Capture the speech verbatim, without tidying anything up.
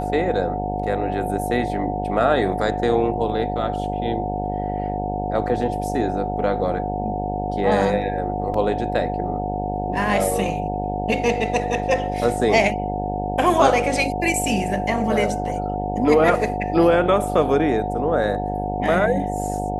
quinta-feira, que é no dia dezesseis de, de maio, vai ter um rolê que eu acho que é o que a gente precisa por agora, que é Ah, um rolê de techno. ai, Então, sim. assim, É, é um rolê que a gente precisa. É um rolê de técnica. não é, não é nosso favorito, não é? É. Mas